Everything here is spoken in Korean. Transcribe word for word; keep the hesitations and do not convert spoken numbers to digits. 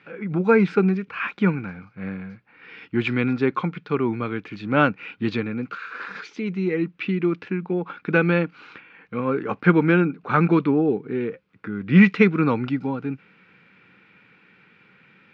뭐가 있었는지 다 기억나요. 예. 요즘에는 이제 컴퓨터로 음악을 틀지만 예전에는 다 씨디, 엘피로 틀고 그 다음에 어, 옆에 보면 광고도 예, 그 릴 테이프로 넘기고 하던